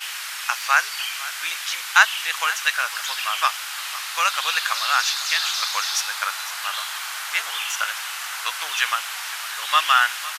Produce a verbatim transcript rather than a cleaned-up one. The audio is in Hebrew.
אבל וויל כמעט בלי יכולת לשחק על התקפות מעבר. עם כל הכבוד לקמרה שכן יש לו יכולת לשחק על התקפות מעבר. מי אמור להצטרף? לא תורג'מן, לא ממן,